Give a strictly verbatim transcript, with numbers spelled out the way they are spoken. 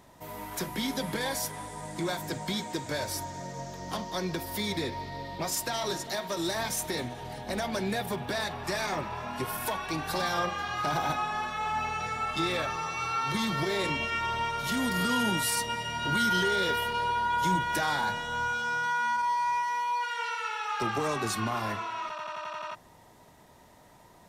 To be the best, you have to beat the best. I'm undefeated, my style is everlasting, and I'ma never back down, you fucking clown. Yeah, we win, you lose, we live, you die. The world is mine.